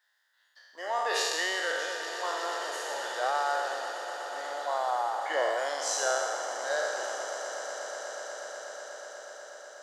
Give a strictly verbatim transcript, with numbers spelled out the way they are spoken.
Nenhuma besteira, nenhuma não conformidade, nenhuma violência, né?